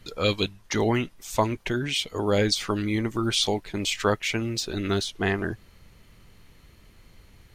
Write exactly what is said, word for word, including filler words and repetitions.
of adjoint functors arise from universal constructions in this manner.